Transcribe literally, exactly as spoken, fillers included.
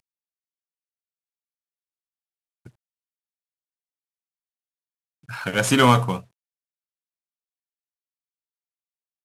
غسيل ومكوى.